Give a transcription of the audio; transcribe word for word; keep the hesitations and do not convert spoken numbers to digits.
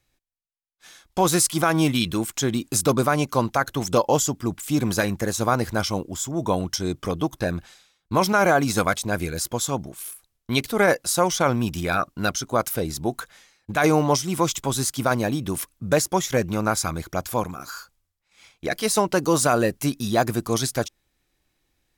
Pozyskiwanie leadów, czyli zdobywanie kontaktów do osób lub firm zainteresowanych naszą usługą czy produktem, można realizować na wiele sposobów. Niektóre social media, np. Facebook, dają możliwość pozyskiwania leadów bezpośrednio na samych platformach. Jakie są tego zalety i jak wykorzystać